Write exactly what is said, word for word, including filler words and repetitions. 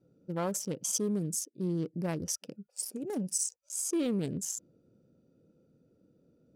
Назывался Сименс и Галлески. Сименс? Сименс.